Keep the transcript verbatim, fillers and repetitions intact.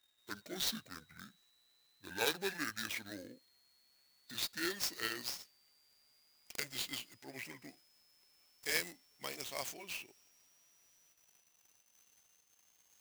and consequently the larval radius rho scales as, and this is proportional to m minus half also.